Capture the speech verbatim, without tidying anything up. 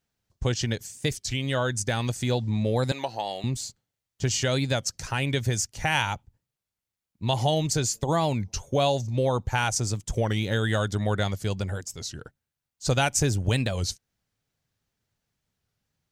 pushing it fifteen yards down the field more than Mahomes to show you that's kind of his cap. Mahomes has thrown twelve more passes of twenty air yards or more down the field than Hurts this year. So that's his window. Is